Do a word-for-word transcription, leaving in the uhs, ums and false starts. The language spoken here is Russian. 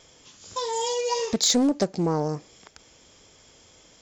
почему так мало